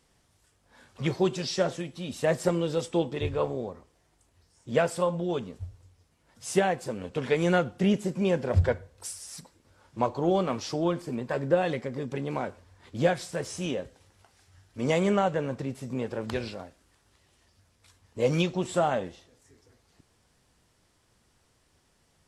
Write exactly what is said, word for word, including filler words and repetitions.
Не хочешь сейчас уйти? Сядь со мной за стол переговоров. Я свободен. Сядь со мной. Только не на тридцать метров, как с Макроном, Шольцем и так далее, как их принимают. Я ж сосед. Меня не надо на тридцать метров держать. Я не кусаюсь.